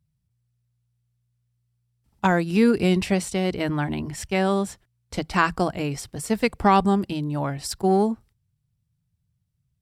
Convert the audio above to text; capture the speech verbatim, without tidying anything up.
Are you interested in learning skills to tackle a specific problem in your school?